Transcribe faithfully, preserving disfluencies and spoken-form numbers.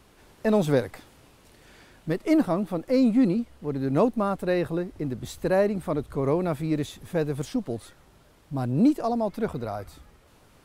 en ons werk. Met ingang van één juni worden de noodmaatregelen in de bestrijding van het coronavirus verder versoepeld, maar niet allemaal teruggedraaid.